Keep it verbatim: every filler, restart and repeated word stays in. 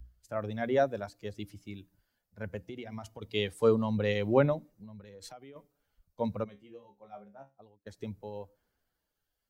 extraordinaria, de las que es difícil repetir, y además porque fue un hombre bueno, un hombre sabio, comprometido con la verdad, algo que es tiempo